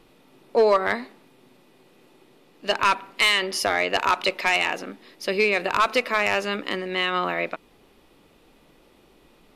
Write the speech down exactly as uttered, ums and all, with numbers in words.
or the op and sorry the optic chiasm. So here you have the optic chiasm and the mammillary body.